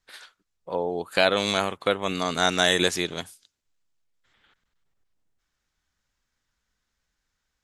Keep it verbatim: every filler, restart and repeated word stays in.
O buscar un mejor cuerpo, no, a nadie le sirve.